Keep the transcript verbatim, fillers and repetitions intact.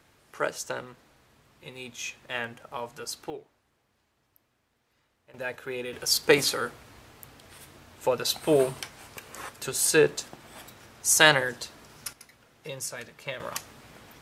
press them in each end of the spool. And that created a spacer for the spool to sit centered inside the camera.